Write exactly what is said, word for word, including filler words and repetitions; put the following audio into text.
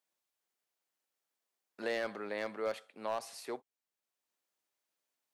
Lembro, lembro. Eu acho que, nossa, se eu